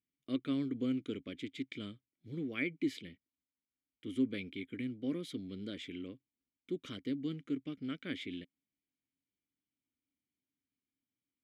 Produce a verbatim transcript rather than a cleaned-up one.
Account बंद करपाचें चिंतलां म्हूण वायट दिसलें. तुजो बँकेकडेन बरो संबंद आशिल्लो, तूं खातें बंद करपाक नाका आशिल्लें.